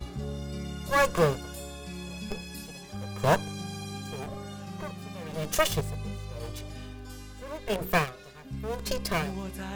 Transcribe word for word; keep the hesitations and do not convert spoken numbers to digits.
Fly-grade. Club. Two. Nutritious at this stage. Food being found to have forty times